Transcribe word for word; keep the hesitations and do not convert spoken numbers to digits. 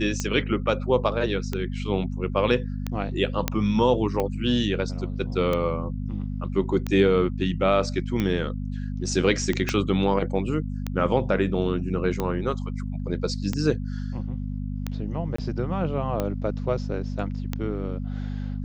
c'est, c'est vrai que le patois, pareil, c'est quelque chose dont on pourrait parler, ouais. est un peu mort aujourd'hui. Il reste peut-être euh, mmh. un peu côté euh, Pays Basque et tout, mais, mais c'est vrai que c'est quelque chose de moins répandu. Mais avant, t'allais dans, d'une région à une autre, tu comprenais pas ce qu'ils se disaient. Mmh. Absolument, mais c'est dommage, hein. Le patois, c'est, c'est un petit peu... Euh...